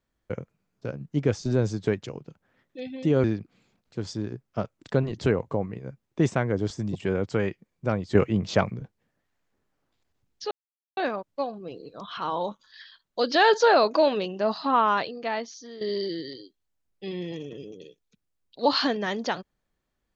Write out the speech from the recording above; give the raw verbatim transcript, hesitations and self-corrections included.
人，一个是认识最久的，嗯、第二是就是呃跟你最有共鸣的，第三个就是你觉得最让你最有印象的。最最有共鸣哦，好，我觉得最有共鸣的话，应该是嗯，我很难讲